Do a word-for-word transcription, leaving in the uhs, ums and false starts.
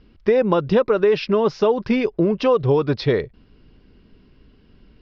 તે મધ્યપ્રદેશનો સૌથી ઊંચો ધોધ છે.